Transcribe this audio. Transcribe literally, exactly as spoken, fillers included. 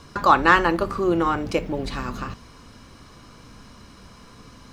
ก่อนหน้านั้นก็คือนอนเจ็ดโมงเช้าค่ะ